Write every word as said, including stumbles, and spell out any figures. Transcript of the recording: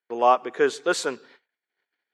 a lot because, listen,